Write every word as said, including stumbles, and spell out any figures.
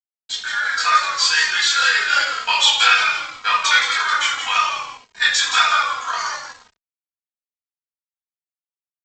It's a matter of pride.